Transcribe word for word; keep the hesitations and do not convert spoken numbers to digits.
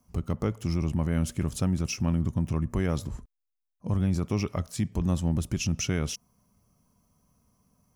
P K P, którzy rozmawiają z kierowcami zatrzymanych do kontroli pojazdów. Organizatorzy akcji pod nazwą Bezpieczny Przejazd